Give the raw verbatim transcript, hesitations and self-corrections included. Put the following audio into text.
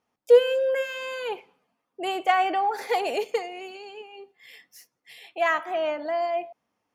จริงดิดีใจด้วย อยากเห็นเลย